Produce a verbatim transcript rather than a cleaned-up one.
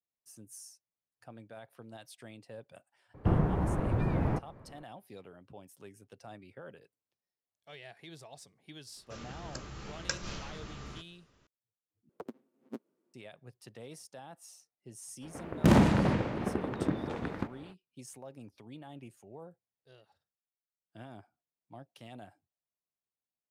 since coming back from that strained hip. Honestly, he was a top ten outfielder in points leagues at the time he hurt it. Oh yeah, he was awesome. He was but now running high O B P. Yeah, with today's stats, his season is two thirty-three. He's slugging three ninety-four. Ugh. Ah, Mark Canha.